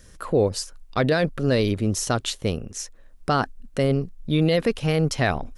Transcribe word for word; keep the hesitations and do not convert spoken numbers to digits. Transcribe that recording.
Of course, I don't believe in such things, but then you never can tell.